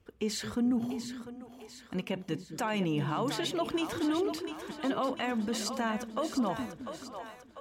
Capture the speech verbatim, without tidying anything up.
is genoeg. Is genoeg. En ik heb de tiny houses nog niet genoemd. En oh, er bestaat ook nog